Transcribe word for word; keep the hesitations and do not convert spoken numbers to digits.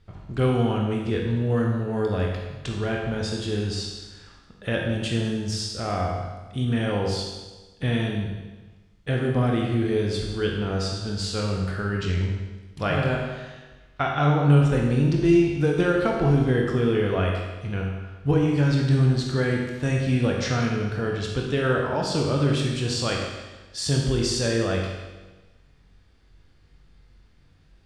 go on, we get more and more like direct messages, at mentions, uh, emails, and everybody who has written us has been so encouraging. Like, okay. I, I don't know if they mean to be. There are a couple who very clearly are like, you know, what you guys are doing is great. Thank you, like trying to encourage us. But there are also others who just like simply say like,